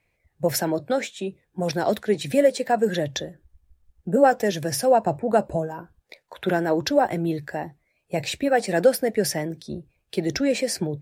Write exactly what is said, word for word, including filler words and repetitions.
bo w samotności można odkryć wiele ciekawych rzeczy. Była też wesoła papuga Pola, która nauczyła Emilkę, jak śpiewać radosne piosenki, kiedy czuje się smutna.